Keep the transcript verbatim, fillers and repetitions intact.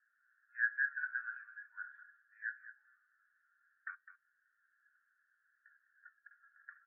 Yeah, I've been to the village only once. The airport.